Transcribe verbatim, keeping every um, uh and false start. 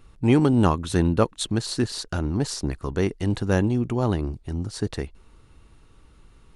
Newman Noggs inducts Missus and Miss Nickleby into their new dwelling in the city.